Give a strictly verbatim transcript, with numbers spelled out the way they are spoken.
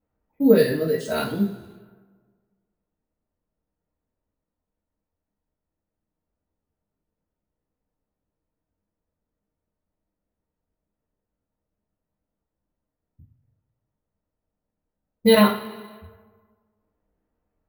Cool, muss ich sagen. Ja.